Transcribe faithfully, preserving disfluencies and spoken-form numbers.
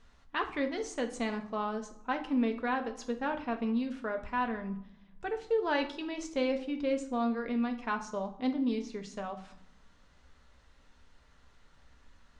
After this, said Santa Claus, I can make rabbits without having you for a pattern, but if you like, you may stay a few days longer in my castle and amuse yourself.